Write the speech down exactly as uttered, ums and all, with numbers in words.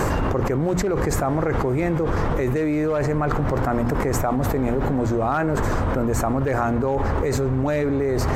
porque mucho de lo que estamos recogiendo es debido a ese mal comportamiento que estamos teniendo como ciudadanos, donde estamos dejando esos muebles,